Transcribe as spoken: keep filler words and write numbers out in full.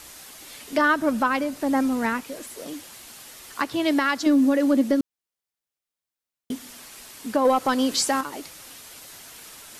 God provided for them miraculously. I can't imagine what it would have been like to go up on each side.